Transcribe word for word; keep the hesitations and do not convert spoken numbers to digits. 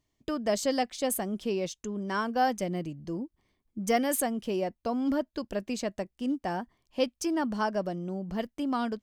ಎಂಟು ದಶಲಕ್ಷ ಸಂಖ್ಯೆಯಷ್ಟು ನಾಗಾ ಜನರಿದ್ದು, ಜನಸಂಖ್ಯೆಯ ತೊಂಬತ್ತು ಪ್ರತಿಶತಕ್ಕಿಂತ ಹೆಚ್ಚಿನ ಭಾಗವನ್ನು ಭರ್ತಿ ಮಾಡುತ್ತಾರೆ.